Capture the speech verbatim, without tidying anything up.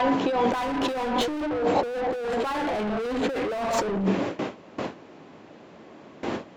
Tan Keong, Tan Keong Choon, Ho Poh Fun and Wilfred Lawson.